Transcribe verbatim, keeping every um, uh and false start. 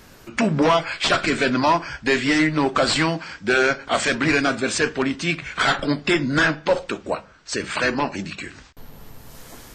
Tout bois, chaque événement devient une occasion d'affaiblir un adversaire politique, raconter n'importe quoi. C'est vraiment ridicule.